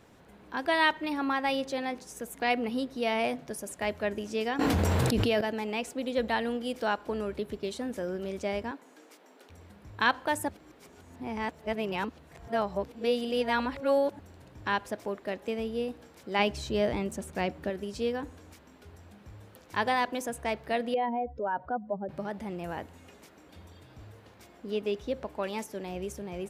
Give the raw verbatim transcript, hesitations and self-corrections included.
अगर आपने हमारा ये चैनल सब्सक्राइब नहीं किया है तो सब्सक्राइब कर दीजिएगा, क्योंकि अगर मैं नेक्स्ट वीडियो जब डालूँगी तो आपको नोटिफिकेशन ज़रूर मिल जाएगा। आपका सब आप सपोर्ट करते रहिए, लाइक शेयर एंड सब्सक्राइब कर दीजिएगा। अगर आपने सब्सक्राइब कर दिया है तो आपका बहुत बहुत धन्यवाद। ये देखिए पकौड़ियाँ सुनहरी सुनहरी